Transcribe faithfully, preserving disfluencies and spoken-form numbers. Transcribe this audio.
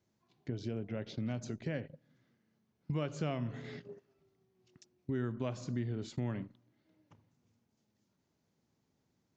goes the other direction, that's okay. But um, we were blessed to be here this morning.